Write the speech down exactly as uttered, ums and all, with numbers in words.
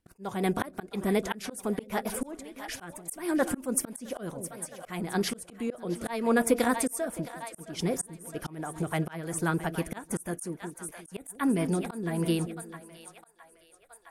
Noch einen Breitband-Internetanschluss von B K F holt, spart zweihundertfünfundzwanzig Euro. Keine Anschlussgebühr und drei Monate gratis surfen. Und die Schnellsten bekommen auch noch ein Wireless-LAN-Paket gratis dazu. Jetzt anmelden und online gehen.